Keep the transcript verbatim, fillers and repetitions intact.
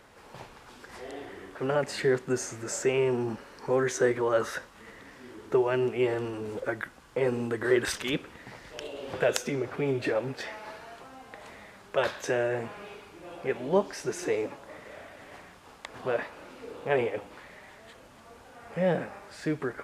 I'm not sure if this is the same motorcycle as the one in a, in The Great Escape that Steve McQueen jumped, but uh, it looks the same. But anyhow, yeah, super cool.